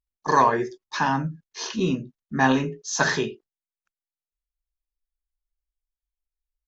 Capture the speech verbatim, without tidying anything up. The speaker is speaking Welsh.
roedd pan llun melyn sychu.